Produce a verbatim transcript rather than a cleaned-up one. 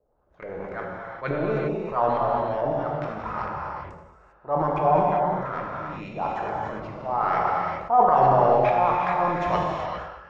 เฟรนด์ครับวันนี้เรามาพร้อมกับคำถามเรามาพร้อมกับคำถามที่อยากชวนคนคิดว่าถ้าเรามองภาพข้ามช็อต